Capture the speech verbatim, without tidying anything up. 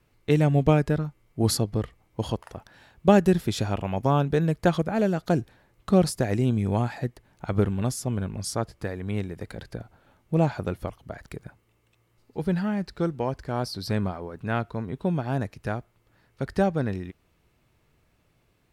إلى مبادرة وصبر وخطة. بادر في شهر رمضان بأنك تأخذ على الأقل كورس تعليمي واحد عبر منصة من المنصات التعليمية اللي ذكرتها، ولاحظ الفرق بعد كذا. وفي نهاية كل بودكاست وزي ما عودناكم يكون معانا كتاب، فكتابنا